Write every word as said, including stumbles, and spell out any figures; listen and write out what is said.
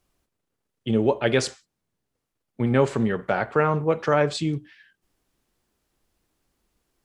you know, what, I guess we know from your background what drives you.